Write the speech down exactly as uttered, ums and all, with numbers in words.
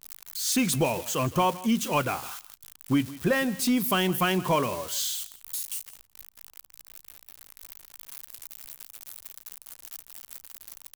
Six balls on top each other with plenty fine fine colors.